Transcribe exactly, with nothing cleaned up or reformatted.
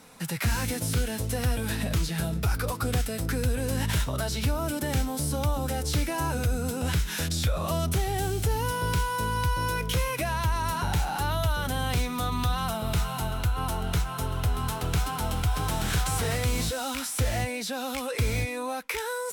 手影つれてる返事半拍遅れてくる同じ夜でもそうが違う焦点だけが合わないまま正常正常違和感